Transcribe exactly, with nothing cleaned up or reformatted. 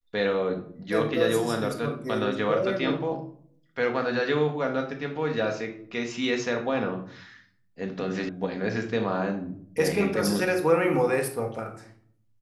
pero yo que ya llevo Entonces, jugando pues, harto, ¿por qué cuando llevo harto jugarlo? tiempo, pero cuando ya llevo jugando harto tiempo, ya sé que sí es ser bueno. Entonces, bueno, es este man, y Es hay que el gente muy... prócer es bueno y modesto aparte.